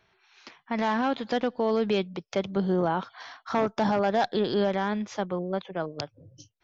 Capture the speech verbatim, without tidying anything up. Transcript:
Алааһа утутар укуолу биэрбиттэр быһыылаах, халтаһалара ыараан сабылла тураллар